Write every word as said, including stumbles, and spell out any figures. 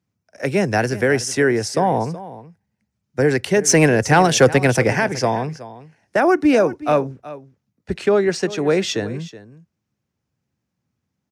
again, that is a very serious song. But there's a kid singing in a talent show thinking it's like a happy song. That would be a, a, a peculiar situation.